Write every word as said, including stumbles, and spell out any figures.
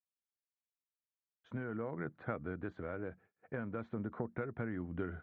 Snölagret hade dessvärre endast under kortare perioder